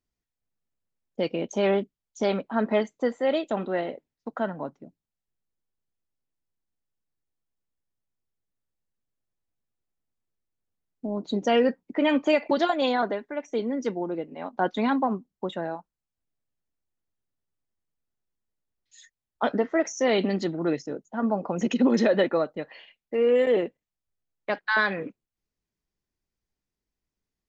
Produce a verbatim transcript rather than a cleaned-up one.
되게 제일 재미, 한 베스트 쓰리 정도에 속하는 것 같아요. 어, 진짜 이거 그냥 되게 고전이에요. 넷플릭스에 있는지 모르겠네요. 나중에 한번 보셔요. 아, 넷플릭스에 있는지 모르겠어요. 한번 검색해 보셔야 될 것 같아요. 그, 약간,